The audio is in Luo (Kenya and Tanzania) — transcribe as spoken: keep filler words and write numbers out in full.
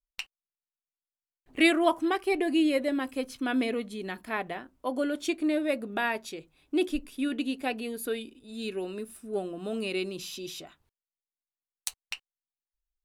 Riwruok makedo gi yedhe makech mamero ji Nakada ogolo chik ne weg bache ni kik yudgi ka giuso yiro mifuong'o mong'ere ni shisha.